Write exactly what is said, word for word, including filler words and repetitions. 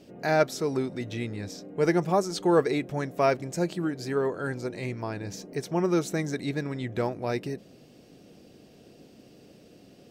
Absolutely genius. With a composite score of eight point five, Kentucky Route Zero earns an A minus. It's one of those things that even when you don't like it,